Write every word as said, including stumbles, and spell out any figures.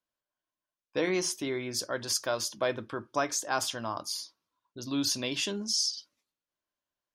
Various theories are discussed by the perplexed astronauts: hallucinations?